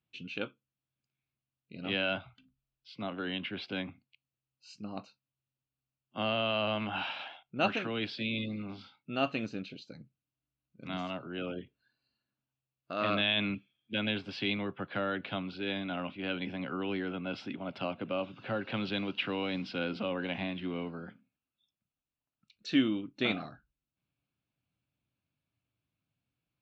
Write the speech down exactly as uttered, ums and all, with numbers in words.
relationship. You know? Yeah, it's not very interesting. It's not. Um, nothing. Troy scenes. Nothing's interesting. No, not really. Uh, and then then there's the scene where Picard comes in. I don't know if you have anything earlier than this that you want to talk about. But Picard comes in with Troy and says, "Oh, we're gonna hand you over to Danar." Uh,